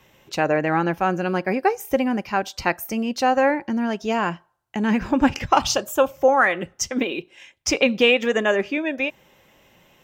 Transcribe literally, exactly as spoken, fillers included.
each other. They're on their phones. And I'm like, are you guys sitting on the couch texting each other? And they're like, yeah. And I go, oh my gosh, that's so foreign to me to engage with another human being.